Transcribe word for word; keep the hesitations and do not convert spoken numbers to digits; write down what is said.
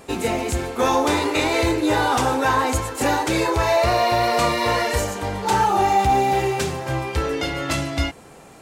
Days growing in your eyes. Tell me where's my way.